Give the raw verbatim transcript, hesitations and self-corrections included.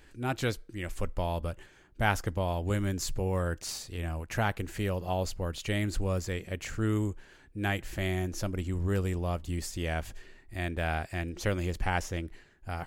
not just, you know, football, but basketball, women's sports, you know, track and field, all sports. James was a, a true Knight fan, somebody who really loved U C F, and uh, and certainly his passing uh,